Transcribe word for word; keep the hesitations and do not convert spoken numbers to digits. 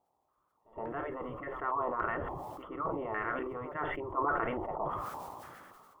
Sendabiderik ez dagoen arren, kirurgian erabili ohi da sintomak arintzeko.